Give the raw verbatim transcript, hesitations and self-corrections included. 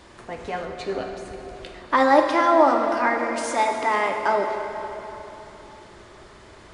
like yellow tulips. I like how um, Carter said that, oh,